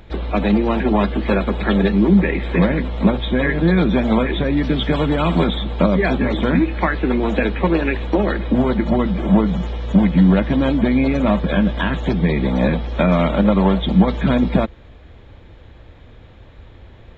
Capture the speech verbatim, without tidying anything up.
of anyone who wants to set up a permanent moon base there. Right. Let's, there it is. And let's say you discover the Atlas. Uh, yeah, there's huge parts of the moon that are totally unexplored. Would would would would you recommend digging it up and activating it? Uh, in other words, what kind of